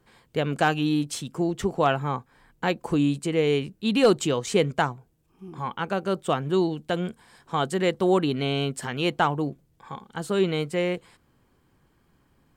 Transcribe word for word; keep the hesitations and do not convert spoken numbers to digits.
踮家己市区出发了吼，爱开这个一六九线道，吼、嗯，啊，甲个转入登吼这个多林的产业道路，吼啊，所以呢，这